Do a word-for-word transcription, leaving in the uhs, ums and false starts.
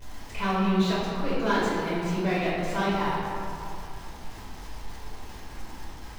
Calhoun shot a quick glance at the empty road up beside her.